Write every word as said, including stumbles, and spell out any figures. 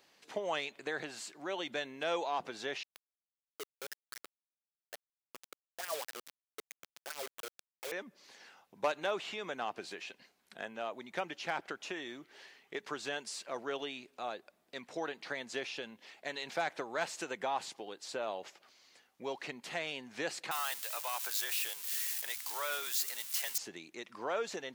point, there has really been no opposition. But no human opposition. And uh, when you come to chapter two, it presents a really uh, important transition. And in fact, the rest of the gospel itself will contain this kind of opposition, and it grows in intensity. It grows in intensity